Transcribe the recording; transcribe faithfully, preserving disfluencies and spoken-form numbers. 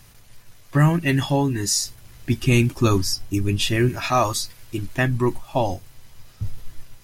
Brown and Holness became close, even sharing a house in Pembroke Hall.